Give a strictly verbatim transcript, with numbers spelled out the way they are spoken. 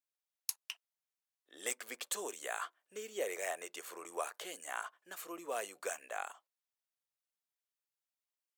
Lake Victoria nĩ iria rĩgayanĩtie bũrũri wa Kenya na bũrũri wa Uganda.